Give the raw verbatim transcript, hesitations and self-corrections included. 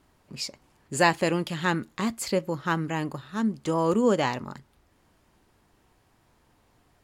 میشه. زعفرون که هم عطر و هم رنگ و هم دارو و درمان.